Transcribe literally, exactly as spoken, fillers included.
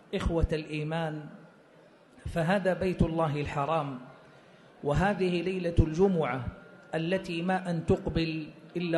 إخوة الإيمان، فهذا بيت الله الحرام، وهذه ليلة الجمعة التي ما أن تقبل إلا